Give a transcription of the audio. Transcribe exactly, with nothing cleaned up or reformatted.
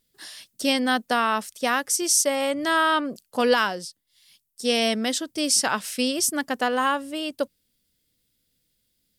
και να τα φτιάξεις σε ένα κολάζ και μέσω της αφής να καταλάβει το